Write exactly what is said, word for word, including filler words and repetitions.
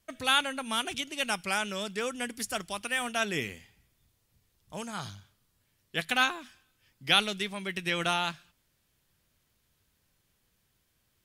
Plan అంటే మనకి ఎందుకంటే ఆ ప్లాను దేవుడు నడిపిస్తాడు, పోతనే ఉండాలి. అవునా? ఎక్కడా గాల్లో దీపం పెట్టి దేవుడా